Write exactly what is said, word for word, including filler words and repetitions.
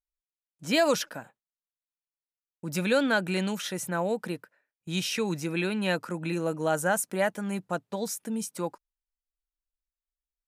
«Девушка!» Удивленно оглянувшись на окрик, еще удивленнее округлила глаза, спрятанные под толстыми стеклами.